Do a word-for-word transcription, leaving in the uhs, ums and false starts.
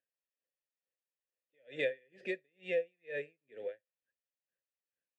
Yeah, yeah, he's getting. Yeah, yeah, he can get away.